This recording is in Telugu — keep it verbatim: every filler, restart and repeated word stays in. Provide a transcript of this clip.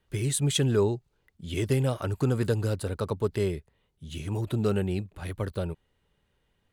స్పేస్ మిషన్లో ఏదైనా అనుకున్న విధంగా జరగకపోతే ఏమవుతుందోనని భయపడతాను.